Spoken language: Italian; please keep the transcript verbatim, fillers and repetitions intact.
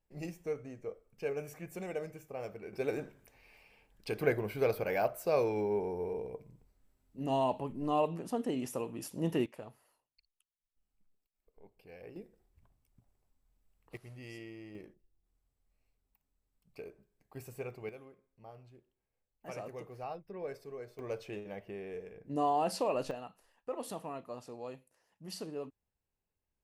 Mi hai stordito. Cioè, una descrizione veramente strana. per- Cioè, la- cioè, tu l'hai conosciuta la sua ragazza o... No, po- no, l'ho- solamente di vista l'ho visto, niente di che. Ok. E quindi... Cioè, questa sera tu vai da lui, mangi, farete Esatto. qualcos'altro o è solo, è solo la cena che... No, è solo la cena. Però possiamo fare una cosa se vuoi. Visto che ti do-